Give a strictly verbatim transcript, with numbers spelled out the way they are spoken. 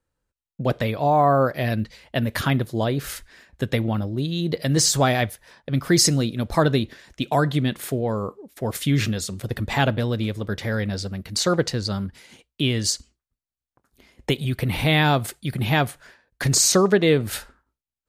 what they are and and the kind of life that they want to lead. And this is why I've I've increasingly, you know, part of the the argument for for fusionism, for the compatibility of libertarianism and conservatism, is that you can have you can have conservative